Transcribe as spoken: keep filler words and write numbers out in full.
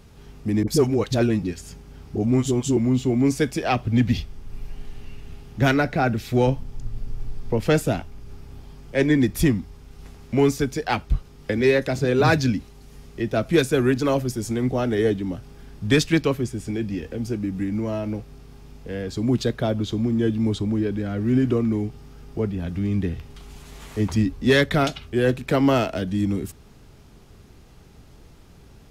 Meaning some more challenges. But mun so so mun so mun set it up nibi. Ghana card for Professor and in the team mun set it up. And they can say largely it appears that regional offices in Nkwana Ejuma, district offices in the M C B no uh, so mu check card so mu nyejuma so mu they I really don't know what they are doing there. Enti ye ka ye kama adi no